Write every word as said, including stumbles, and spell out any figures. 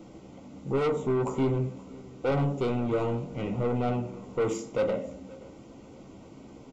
Goh Soo Khim, Ong Keng Yong, and Herman Hostetter.